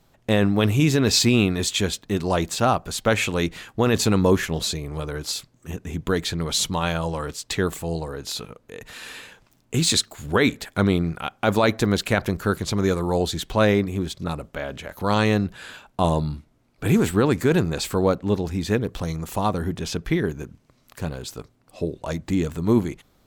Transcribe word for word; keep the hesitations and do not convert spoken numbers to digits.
And when he's in a scene, it's just, it lights up, especially when it's an emotional scene, whether it's he breaks into a smile or it's tearful or it's, uh, he's just great. I mean, I've liked him as Captain Kirk in some of the other roles he's played. He was not a bad Jack Ryan, um, but he was really good in this for what little he's in it, playing the father who disappeared. That kind of is the whole idea of the movie.